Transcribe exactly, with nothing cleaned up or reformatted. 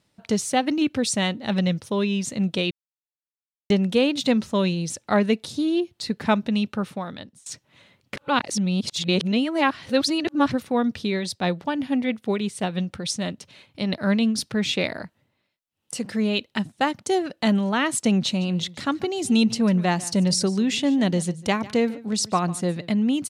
up to seventy percent of an employee's engagement. Engaged employees are the key to company performance. Perform peers by one hundred forty-seven percent in earnings per share. To create effective and lasting change, companies need to invest in a solution that is adaptive, responsive, and meets